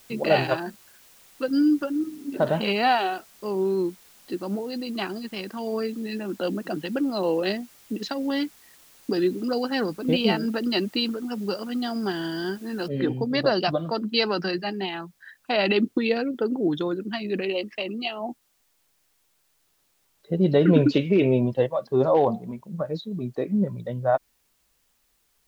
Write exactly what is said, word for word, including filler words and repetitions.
Kể Mỗi lần gặp cả vẫn vẫn như thật á? thế à? Ừ, chỉ có mỗi cái tin nhắn như thế thôi, nên là tớ mới cảm thấy bất ngờ ấy, bị sốc ấy. Bởi vì cũng đâu có thay đổi, vẫn Thế đi thì ăn, vẫn nhắn tin, vẫn gặp gỡ với nhau mà, nên là, kiểu, ừm, không biết vẫn là gặp vẫn con kia vào thời gian nào, hay là đêm khuya lúc tớ ngủ rồi cũng hay rồi đấy lén phén nhau. thế thì đấy mình chính vì mình thấy mọi thứ nó ổn thì mình cũng phải hết sức bình tĩnh để mình đánh giá